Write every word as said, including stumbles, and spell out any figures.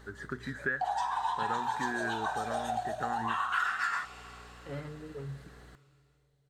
Ce que tu fais pendant que pendant tes temps libres. Euh,